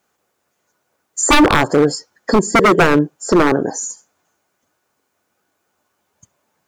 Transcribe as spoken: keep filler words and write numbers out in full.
Some authors consider them synonymous.